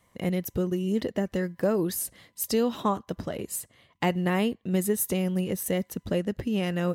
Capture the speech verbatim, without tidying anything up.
and it's believed that their ghosts still haunt the place. At night, Missus Stanley is said to play the piano